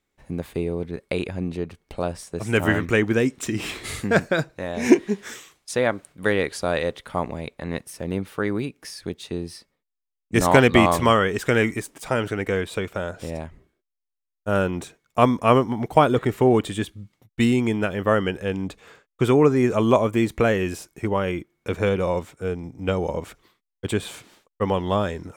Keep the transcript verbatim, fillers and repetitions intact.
in the field, eight hundred plus this I've never time. even played with eighty. Yeah. So yeah, I'm really excited. Can't wait. And it's only in three weeks, which is It's going to be tomorrow. It's going to, it's, the time's going to go so fast. Yeah. And I'm, I'm, I'm quite looking forward to just being in that environment. And because all of these, a lot of these players who I have heard of and know of are just from online.